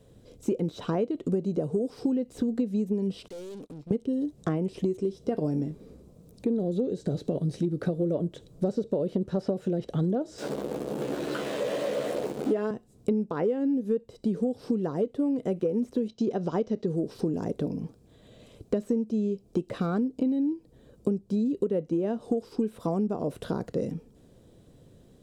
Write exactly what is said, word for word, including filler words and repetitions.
Sie entscheidet über die der Hochschule zugewiesenen Stellen und Mittel, einschließlich der Räume. Genau so ist das bei uns, liebe Carola. Und was ist bei euch in Passau vielleicht anders? Ja, in Bayern wird die Hochschulleitung ergänzt durch die erweiterte Hochschulleitung. Das sind die DekanInnen und die oder der Hochschulfrauenbeauftragte.